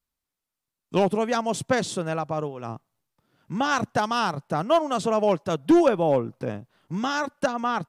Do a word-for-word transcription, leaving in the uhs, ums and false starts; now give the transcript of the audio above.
Lo troviamo spesso nella parola. Marta, Marta, non una sola volta, due volte. Marta, Marta.